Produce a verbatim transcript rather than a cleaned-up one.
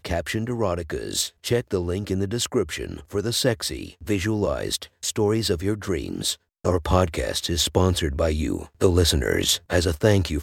captioned eroticas. Check the link in the description for the sexy, visualized stories of your dreams. Our podcast is sponsored by you, the listeners, as a thank you